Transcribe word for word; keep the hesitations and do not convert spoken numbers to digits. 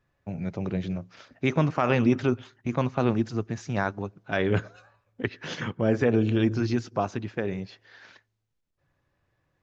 Não é tão grande, não. E quando fala em litros, e quando falo em litros, eu penso em água. Aí eu... Mas é, litros de espaço é diferente.